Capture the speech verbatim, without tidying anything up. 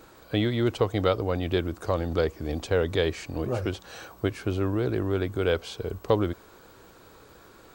You, you were talking about the one you did with Colin Blakey, The Interrogation, which right. was which was a really, really good episode. Probably